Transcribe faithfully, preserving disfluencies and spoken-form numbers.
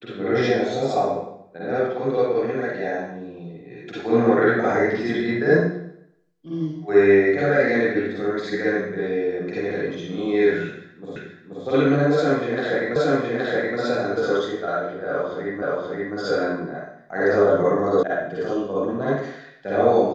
التكنولوجيا نفسها صعبة لأنها بتكون طالبة منك يعني تكون مريت بحاجات كتير جدا، إمم. وكان بقى جانب الكترونكس، جانب ميكانيكال انجينير، متطلب منك مثلا في هنا خريج مثلا في هنا خريج مثلا هندسة وسيلة على كده، أو خريج أو خريج مثلا حاجة تبع البرمجة، لأ بتطلب منك تنوع